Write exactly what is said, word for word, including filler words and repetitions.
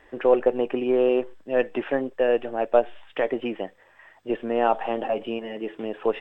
control करने के लिए डिफरेंट जो हमारे पास स्ट्रेटजीज हैं, जिसमें आप हैंड हाइजीन है, जिसमें सोशल